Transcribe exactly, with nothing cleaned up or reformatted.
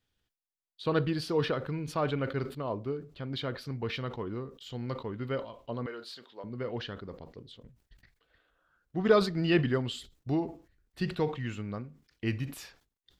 Sonra birisi o şarkının sadece nakaratını aldı. Kendi şarkısının başına koydu. Sonuna koydu ve ana melodisini kullandı ve o şarkıda patladı sonra. Bu birazcık niye biliyor musun? Bu TikTok yüzünden edit